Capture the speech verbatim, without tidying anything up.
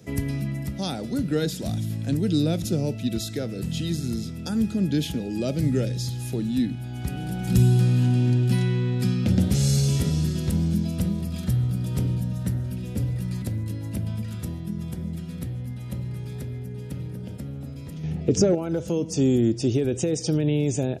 Hi, we're Grace Life, and we'd love to help you discover Jesus' unconditional love and grace for you. It's so wonderful to, to hear the testimonies and